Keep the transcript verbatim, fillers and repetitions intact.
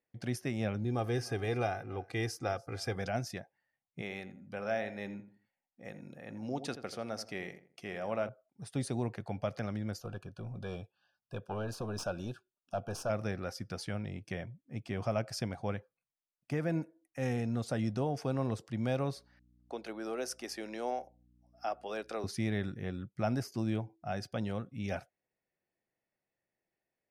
triste y a la misma vez se ve la, lo que es la perseverancia, en, ¿verdad? En, en, en, en muchas personas que, que ahora estoy seguro que comparten la misma historia que tú, de, de poder sobresalir a pesar de la situación y que, y que ojalá que se mejore. Kevin eh, nos ayudó, fueron los primeros contribuidores que se unió a poder traducir el, el plan de estudio a español y a